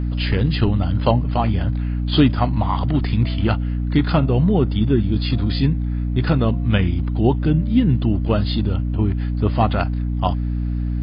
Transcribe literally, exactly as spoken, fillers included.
全球南方发言，所以他马不停蹄啊，可以看到莫迪的一个企图心，也看到美国跟印度关系的这发展啊。